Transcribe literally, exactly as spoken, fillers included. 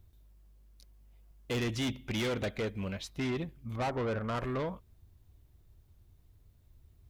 Elegit prior d'aquest monestir, va governar-lo